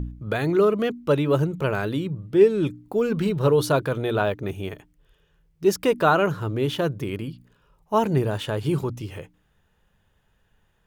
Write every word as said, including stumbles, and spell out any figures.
बैंगलोर में परिवहन प्रणाली बिलकुल भी भरोसा करने लायक नहीं है, जिसके कारण हमेशा देरी और निराशा ही होती है।